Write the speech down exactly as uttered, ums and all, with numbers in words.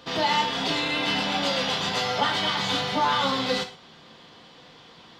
that dude. I'm not surprised.